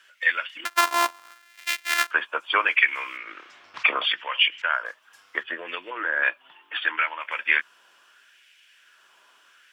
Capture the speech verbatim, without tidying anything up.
è la prestazione che non, che non si può accettare. Il secondo gol è, sembrava una partita